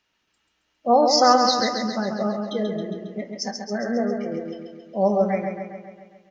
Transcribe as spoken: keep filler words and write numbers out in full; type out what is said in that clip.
All songs written by Bob Dylan, except where noted, all right.